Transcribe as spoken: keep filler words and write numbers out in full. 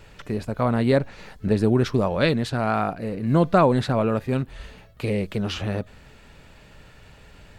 que destacaban ayer desde Gure Esku dago, ¿eh? en esa eh, nota o en esa valoración que, que nos... Eh,